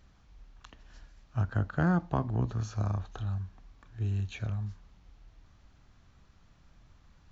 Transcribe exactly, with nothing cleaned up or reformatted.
а какая погода завтра вечером?